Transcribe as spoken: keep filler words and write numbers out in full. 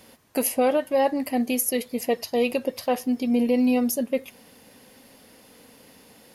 Gefördert werden kann dies durch die Verträge betreffend die Millenniums-Entwicklungsziele.